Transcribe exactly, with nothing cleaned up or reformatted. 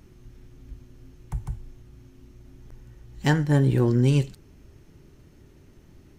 And then you'll need